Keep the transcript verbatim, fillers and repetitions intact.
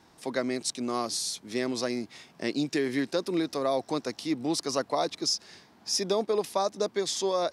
Afogamentos que nós viemos a intervir tanto no litoral quanto aqui, buscas aquáticas, se dão pelo fato da pessoa